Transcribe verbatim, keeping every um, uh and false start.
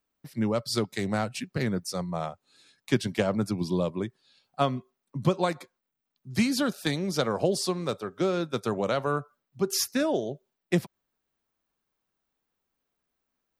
If a new episode came out, she painted some uh, kitchen cabinets. It was lovely. Um, but like, these are things that are wholesome, that they're good, that they're whatever. But still, if